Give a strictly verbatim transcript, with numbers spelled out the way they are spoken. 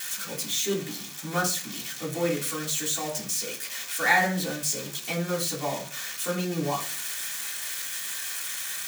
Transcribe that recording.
Difficulty should be, must be, avoided for Mister Salton's sake, for Adam's own sake, and most of all, for Mimi Watt.